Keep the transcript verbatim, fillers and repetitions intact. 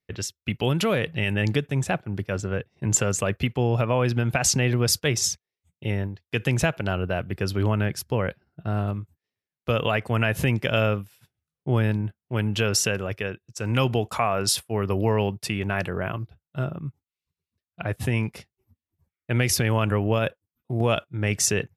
it just people enjoy it, and then good things happen because of it. And so it's like people have always been fascinated with space, and good things happen out of that because we want to explore it. Um, but like when I think of when when Joe said like a it's a noble cause for the world to unite around, um, I think it makes me wonder what what makes it